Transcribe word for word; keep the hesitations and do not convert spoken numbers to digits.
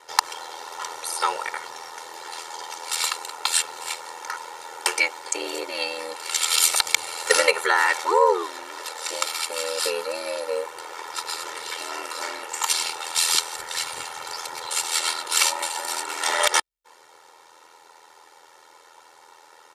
somewhere. Dominican flag. Woo!